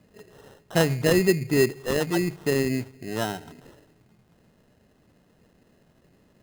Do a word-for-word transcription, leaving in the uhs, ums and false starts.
Because David did everything right.